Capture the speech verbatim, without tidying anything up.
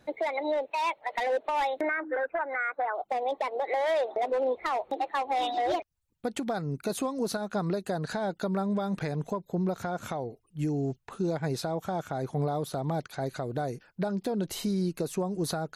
เขื่อนน้ำเงินแตกแล้วก็เลยปล่อยน้ำเลยท่วมนาแถวแต่ไม่จัดหมดเลยแล้วบ่มีเข้ามีแต่เข้าแพงเลยปัจจุบันกระทรวงอุตสาหกรรมและการค้ากำลังวางแผนควบคุมราคาข้าวอยู่เพื่อให้ชาวค้าขายของเราสามารถขายข้าวได้ดังเจ้าหน้าที่กระทรวงอุตสาห